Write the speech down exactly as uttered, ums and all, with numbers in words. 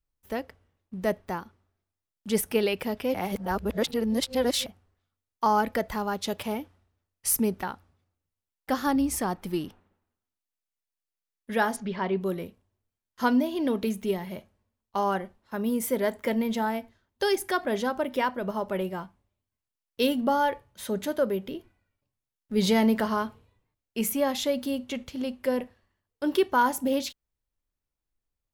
पुस्तक दत्ता, जिसके लेखक है और कथावाचक है स्मिता। कहानी सातवीं। रास बिहारी बोले, हमने ही नोटिस दिया है और हम ही इसे रद्द करने जाएं तो इसका प्रजा पर क्या प्रभाव पड़ेगा? एक बार सोचो तो बेटी। विजया ने कहा। इसी आशय की एक चिट्ठी लिखकर उनके पास भेज